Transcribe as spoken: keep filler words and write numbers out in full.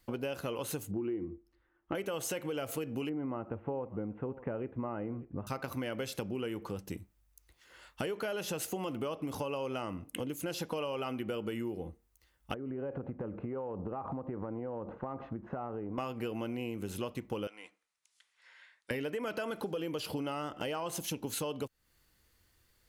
בדרך כלל אוסף בולים. היית עוסק בלהפריד בולים ממעטפות באמצעות קערית מים, ואחר כך מייבש את הבול היוקרתי. היו כאלה שאספו מטבעות מכל העולם, עוד לפני שכל העולם דיבר ביורו. היו לירטות איטלקיות, דרחמות יווניות, פרנק שוויצרי, מרק גרמני וזלוטי פולני. לילדים היותר מקובלים בשכונה היה אוסף של קופסאות גפרור.